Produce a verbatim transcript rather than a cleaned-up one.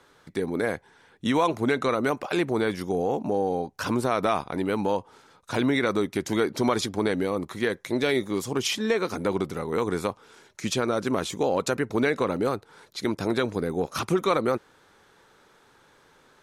때문에 이왕 보낼 거라면 빨리 보내주고 뭐 감사하다 아니면 뭐 갈매기라도 이렇게 두 개, 두 마리씩 보내면 그게 굉장히 그 서로 신뢰가 간다 그러더라고요. 그래서 귀찮아하지 마시고 어차피 보낼 거라면 지금 당장 보내고 갚을 거라면